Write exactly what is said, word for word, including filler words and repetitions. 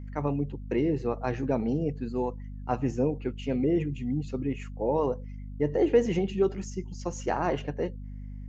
ficava muito preso a julgamentos ou a visão que eu tinha mesmo de mim sobre a escola, e até às vezes gente de outros ciclos sociais, que até